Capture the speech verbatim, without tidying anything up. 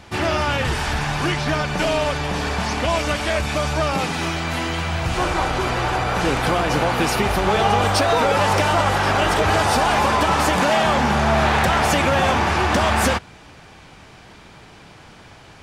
Try! Richard Dawn scores again for France! The cries of off his feet from Wales on a chip through and it's Gallagher and it's going to be a try for Darcy Graham! Darcy Graham! Dodson!